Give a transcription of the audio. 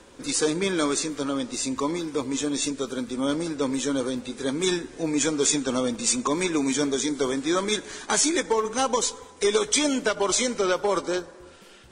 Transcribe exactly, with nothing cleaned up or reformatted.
veintiséis mil, novecientos noventa y cinco mil, dos millones ciento treinta y nueve mil, dos millones veintitrés mil, un millón doscientos noventa y cinco mil, un millón doscientos veintidós mil. Así le pongamos el ochenta por ciento de aporte.